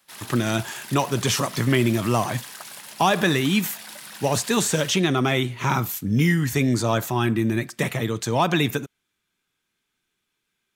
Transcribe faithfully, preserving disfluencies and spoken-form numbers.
entrepreneur, not the disruptive meaning of life. I believe, while still searching, and I may have new things I find in the next decade or two, I believe that